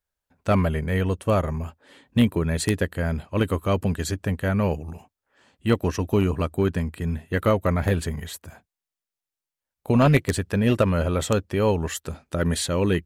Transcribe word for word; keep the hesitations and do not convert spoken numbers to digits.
Tammelin ei ollut varma, niin kuin ei siitäkään, oliko kaupunki sittenkään Oulu. Joku sukujuhla kuitenkin ja kaukana Helsingistä. Kun Annikki sitten iltamyöhällä soitti Oulusta, tai missä oli,